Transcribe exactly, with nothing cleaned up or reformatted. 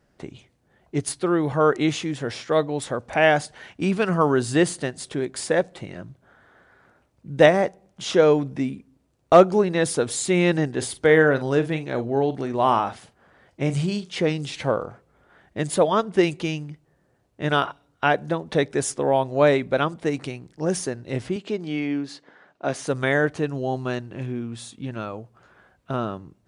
It's through her issues, her struggles, her past, even her resistance to accept Him, that showed the ugliness of sin and despair and living a worldly life. And He changed her. And so I'm thinking, and I, I don't take this the wrong way, but I'm thinking, listen, if He can use a Samaritan woman who's, you know, um,